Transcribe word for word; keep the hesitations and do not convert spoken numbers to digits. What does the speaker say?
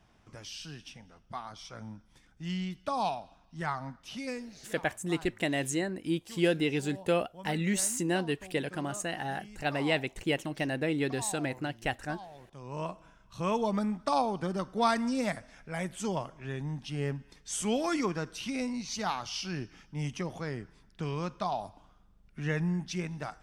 fait partie de l'équipe canadienne et qui a des résultats hallucinants depuis qu'elle a commencé à travailler avec Triathlon Canada il y a de ça maintenant quatre ans.